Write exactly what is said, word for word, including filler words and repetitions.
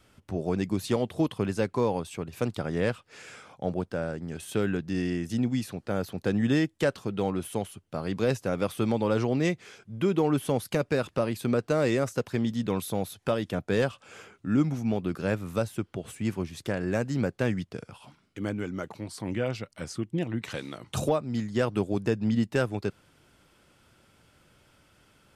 pour renégocier entre autres les accords sur les fins de carrière. En Bretagne, seuls des Inouïs sont, un, sont annulés, quatre dans le sens Paris-Brest, inversement dans la journée, deux dans le sens Quimper-Paris ce matin et un cet après-midi dans le sens Paris-Quimper. Le mouvement de grève va se poursuivre jusqu'à lundi matin huit heures. Emmanuel Macron s'engage à soutenir l'Ukraine. trois milliards d'euros d'aide militaire vont être